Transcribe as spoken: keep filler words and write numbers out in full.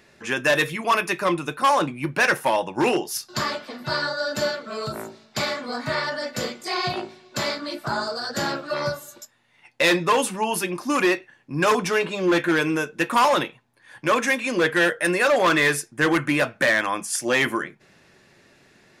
that if you wanted to come to the colony, you better follow the rules. I can follow the rules, and we'll have a good day when we follow the rules. And those rules included no drinking liquor in the, the colony. No drinking liquor, and the other one is there would be a ban on slavery.